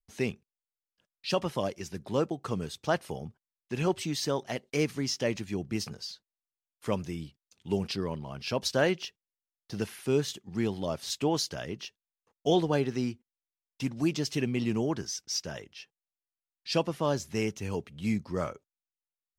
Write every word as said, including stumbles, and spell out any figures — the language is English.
thing. Shopify is the global commerce platform that helps you sell at every stage of your business. From the launch your online shop stage, to the first real-life store stage, all the way to the did we just hit a million orders stage. Shopify's there to help you grow.